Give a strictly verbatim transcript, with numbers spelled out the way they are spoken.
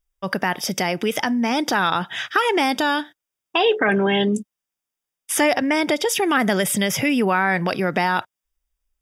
Talk about it today with Amanda. Hi, Amanda. Hey, Bronwyn. So, Amanda, just remind the listeners who you are and what you're about.